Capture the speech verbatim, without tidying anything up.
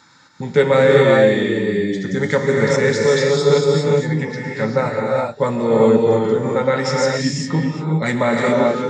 un tema de usted tiene que aprenderse esto, esto, esto, esto, y no tiene que criticar nada. Cuando en un análisis crítico hay mayor